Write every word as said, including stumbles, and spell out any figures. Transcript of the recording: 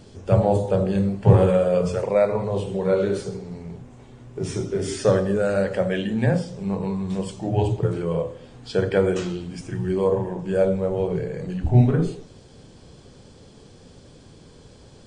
Estamos también por cerrar unos murales en es, es Avenida Camelinas, unos cubos previo cerca del distribuidor vial nuevo de Mil Cumbres.